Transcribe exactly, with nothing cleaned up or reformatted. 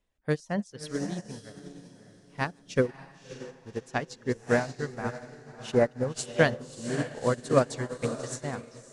her senses were leaving her. Half choked, with a tight grip round her mouth, she had no strength to move or to utter the faintest sound.